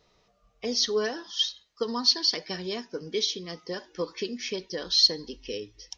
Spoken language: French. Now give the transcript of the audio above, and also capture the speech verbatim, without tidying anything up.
Ellsworth commença sa carrière comme dessinateur pour King Features Syndicate.